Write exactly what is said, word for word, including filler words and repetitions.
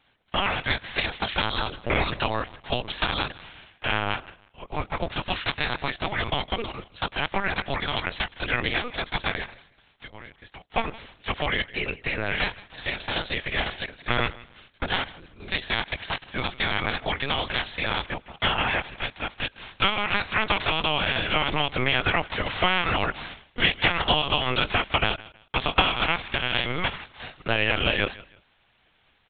Världens Caesarsallad, Waldorf, Cobb-sallad. Uh, och, och också forskat reda på historien bakom dem. Så att där får du reda på originalrecepten när de egentligen ska sälja. Det går ut i Stockholm så får du inte rätt Caesar i förgräsning. Mm. Men där visar jag exakt hur man ska göra med originaldressing och alltihopa. Ja, häftigt, häftigt. Ja, restaurant också då är något med rockstjärnor. Vilken av dem du träffade alltså överraskade dig mest när det gäller just